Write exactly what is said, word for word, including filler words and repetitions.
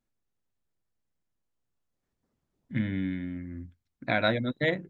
Mm, la verdad, yo no sé.